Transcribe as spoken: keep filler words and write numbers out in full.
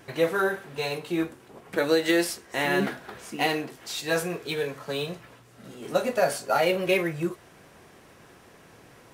I give her GameCube privileges, and See? and she doesn't even clean. Yeah. Look at this. I even gave her you.